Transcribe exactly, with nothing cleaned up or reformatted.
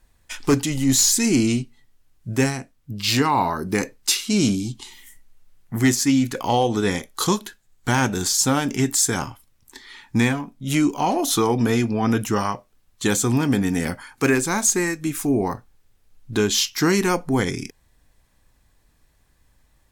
But do you see that jar, that tea received all of that cooked by the sun itself? Now, you also may want to drop just a lemon in there. But as I said before, the straight up way